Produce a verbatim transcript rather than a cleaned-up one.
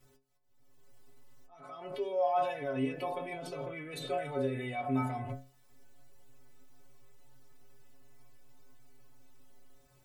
हाँ, काम तो आ जाएगा ये तो, कभी मतलब कभी वेस्ट तो नहीं हो जाएगा ये अपना काम।